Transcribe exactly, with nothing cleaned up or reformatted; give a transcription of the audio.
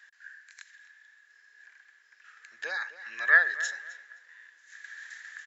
Да, нравится.